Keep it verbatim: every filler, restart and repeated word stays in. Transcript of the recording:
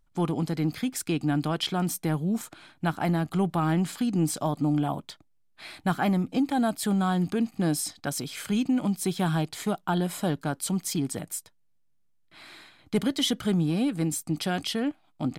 wurde unter den Kriegsgegnern Deutschlands der Ruf nach einer globalen Friedensordnung laut. Nach einem internationalen Bündnis, das sich Frieden und Sicherheit für alle Völker zum Ziel setzt. Der britische Premier Winston Churchill und